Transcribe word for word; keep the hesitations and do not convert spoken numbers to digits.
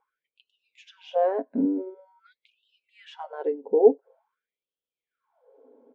i szczerze nie miesza na rynku.